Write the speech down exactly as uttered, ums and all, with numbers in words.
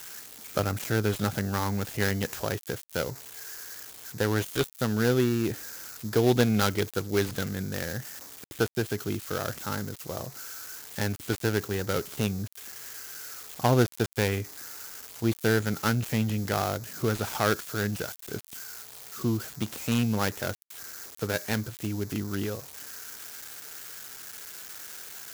but I'm sure there's nothing wrong with hearing it twice if so. There was just some really golden nuggets of wisdom in there, specifically for our time as well, and specifically about kings. All this to say, we serve an unchanging God who has a heart for injustice, who became like us so that empathy would be real.